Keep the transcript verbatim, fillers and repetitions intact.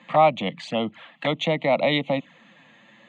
projects. So go check out A F A.